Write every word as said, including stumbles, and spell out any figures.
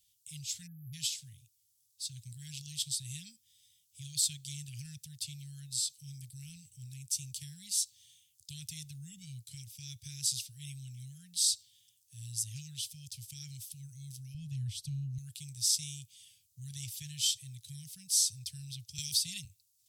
in Trinity history. So congratulations to him. He also gained one hundred thirteen yards on the ground on nineteen carries. Dante DeRubo caught five passes for eighty-one yards. As the Hillers fall to five and four overall, they are still working to see where they finish in the conference in terms of playoff seeding.